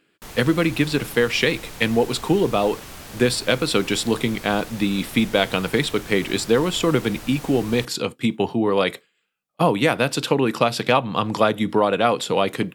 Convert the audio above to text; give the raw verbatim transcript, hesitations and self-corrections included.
everybody gives it a fair shake. And what was cool about this episode, just looking at the feedback on the Facebook page, is there was sort of an equal mix of people who were like, oh yeah, that's a totally classic album. I'm glad you brought it out so I could